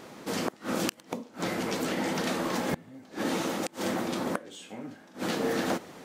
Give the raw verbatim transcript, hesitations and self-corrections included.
This one.